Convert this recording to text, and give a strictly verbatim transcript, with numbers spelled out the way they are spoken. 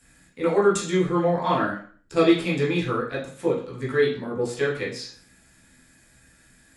In order to do her more honor, Tubby came to meet her at the foot of the great marble staircase.